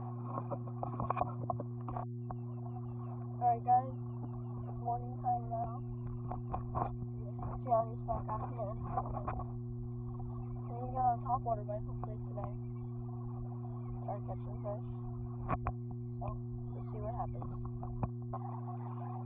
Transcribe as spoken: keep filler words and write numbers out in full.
Alright guys, it's morning time now. Gianni's back out here. We're gonna get on top water bite hopefully today. Start catching fish. So, let's see what happens.